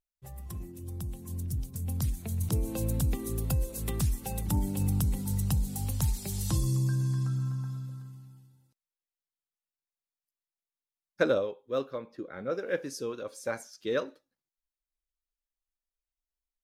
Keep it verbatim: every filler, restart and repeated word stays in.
Hello, welcome to another episode of SaaS Scaled.